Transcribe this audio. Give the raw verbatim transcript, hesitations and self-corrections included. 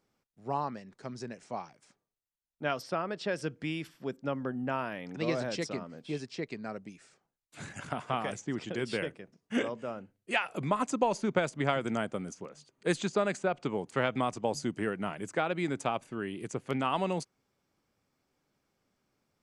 ramen comes in at five. Now, Samich has a beef with number nine. I think Go he has ahead, a chicken. Samich. He has a chicken, not a beef. Okay. I see what you did there. Chicken. Well done. Yeah, matzo ball soup has to be higher than ninth on this list. It's just unacceptable to have matzo ball soup here at nine. It's got to be in the top three. It's a phenomenal